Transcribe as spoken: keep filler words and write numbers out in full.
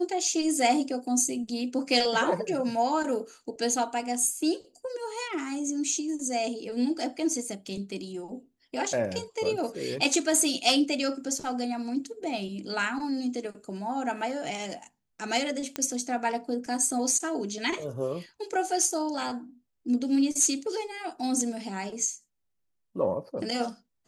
X R que eu consegui, porque lá onde eu moro, o pessoal paga cinco mil reais em um X R. Eu nunca, é porque eu não sei se é porque é interior. Eu acho que é porque é É, pode interior. ser. É tipo assim, é interior que o pessoal ganha muito bem. Lá no interior que eu moro, a maior, é, a maioria das pessoas trabalha com educação ou saúde, né? Aham. Um professor lá do município ganha onze mil reais, Nossa, entendeu?